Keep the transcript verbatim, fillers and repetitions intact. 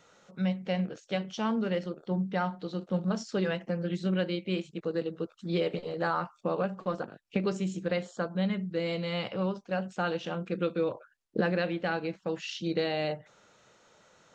mettendo, schiacciandole sotto un piatto, sotto un vassoio, mettendoci sopra dei pesi, tipo delle bottiglie piene d'acqua, qualcosa che così si pressa bene bene. E oltre al sale c'è anche proprio la gravità che fa uscire